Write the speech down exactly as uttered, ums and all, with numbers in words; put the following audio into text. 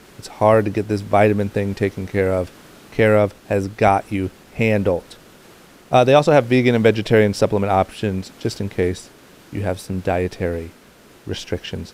It's hard to get this vitamin thing taken care of. Care of has got you handled. Uh, they also have vegan and vegetarian supplement options just in case you have some dietary restrictions.